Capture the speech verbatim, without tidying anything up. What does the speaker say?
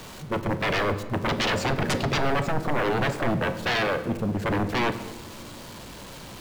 de, de preparación, porque aquí también hacen como unas con boxeo y con diferentes